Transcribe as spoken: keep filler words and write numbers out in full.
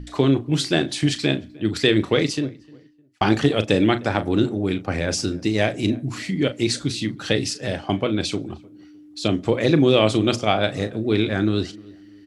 kun Rusland, Tyskland, Jugoslavien, Kroatien, Frankrig og Danmark, der har vundet O L på herresiden. Det er en uhyre eksklusiv kreds af håndboldnationer, som på alle måder også understreger, at O L er noget